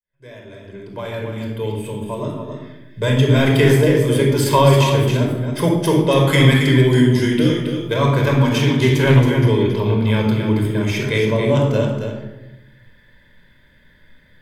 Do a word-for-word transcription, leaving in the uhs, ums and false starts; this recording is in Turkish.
değerlendirildi. Bayern Münih'te olsun falan. Bence merkezde özellikle sağ içte falan çok çok daha kıymetli bir oyuncuydu. Ve hakikaten maçı getiren oyuncu oluyor. Tamam Nihat'ın golü falan şık eyvallah da.